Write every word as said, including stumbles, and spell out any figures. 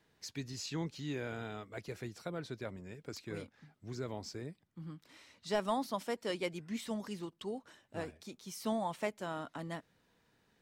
Expédition qui, euh, bah, qui a failli très mal se terminer parce que oui. vous avancez. Mmh. J'avance. En fait, il y a des buissons risotto euh, ouais. qui, qui sont en fait un, un